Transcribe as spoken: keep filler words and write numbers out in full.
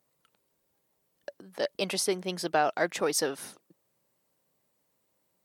the interesting things about our choice of